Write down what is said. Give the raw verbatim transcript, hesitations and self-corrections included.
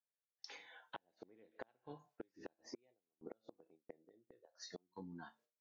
Al asumir el cargo, Luis García lo nombró superintendente de Acción Comunal.